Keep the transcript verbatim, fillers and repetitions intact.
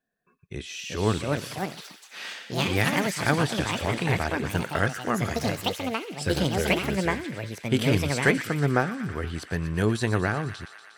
Is surely. Surely. Yeah, yes, I was just, I was just talking about it with an earthworm, I think. He came straight from the mound where he's been nosing around. He came straight from the mound where he's been nosing around.